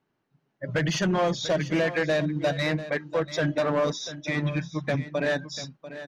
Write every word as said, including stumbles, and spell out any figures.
A petition was circulated and the name "Bedford Center" was changed to "Temperance".